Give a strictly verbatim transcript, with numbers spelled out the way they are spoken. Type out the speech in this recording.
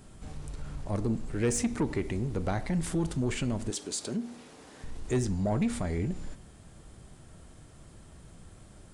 or the reciprocating, the back and forth motion of this piston is modified